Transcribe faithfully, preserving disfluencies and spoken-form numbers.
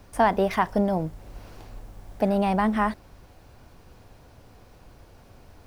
สวัสดีค่ะคุณหนุ่มเป็นยังไงบ้างคะ